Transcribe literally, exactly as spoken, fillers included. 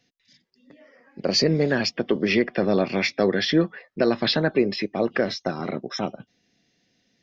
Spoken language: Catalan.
Recentment ha estat objecte de la restauració de la façana principal que està arrebossada.